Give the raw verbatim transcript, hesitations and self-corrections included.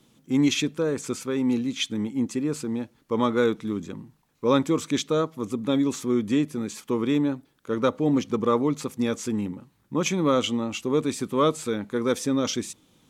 и, не считаясь со своими личными интересами, помогают людям. Волонтерский штаб возобновил свою деятельность в то время, когда помощь добровольцев неоценима. Но очень важно, что в этой ситуации, когда все наши